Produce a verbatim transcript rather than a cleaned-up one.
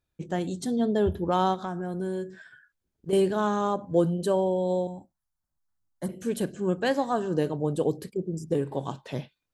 일단 이천 년대로 돌아가면은 내가 먼저 애플 제품을 뺏어가지고 내가 먼저 어떻게든지 낼 것 같아.